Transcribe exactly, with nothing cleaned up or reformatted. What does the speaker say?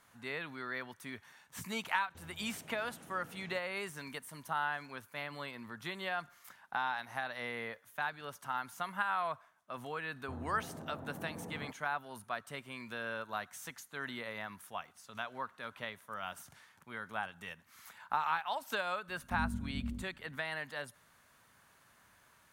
did. We were able to sneak out to the East Coast for a few days and get some time with family in Virginia uh, and had a fabulous time. Somehow avoided the worst of the Thanksgiving travels by taking the like six thirty a.m. flight. So that worked okay for us. We were glad it did. Uh, I also, this past week, took advantage as